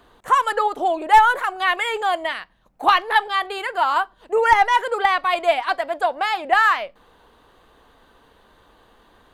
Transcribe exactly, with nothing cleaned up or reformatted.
เข้ามาดูถูกอยู่ได้ว่าทำงานไม่ได้เงินน่ะขวัญทำงานดีนะเหรอดูแลแม่ก็ดูแลไปเด็กเอาแต่เป็นจบแม่อยู่ได้